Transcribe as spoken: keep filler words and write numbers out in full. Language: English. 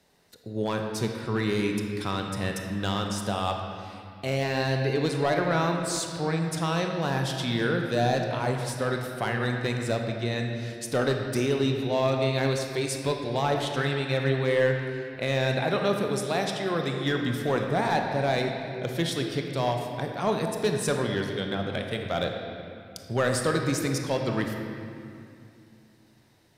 want to create content nonstop. And it was right around springtime last year that I started firing things up again, started daily vlogging. I was Facebook live streaming everywhere. And I don't know if it was last year or the year before that that I officially kicked off. I, oh, it's been several years ago now that I think about it, where I started these things called the Ref-